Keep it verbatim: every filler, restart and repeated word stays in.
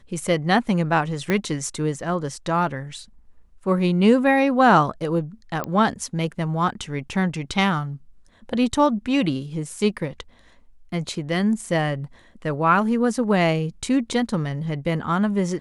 He said nothing about his riches to his eldest daughters, for he knew very well it would at once make them want to return to town. But he told Beauty his secret, and she then said that while he was away, two gentlemen had been on a visit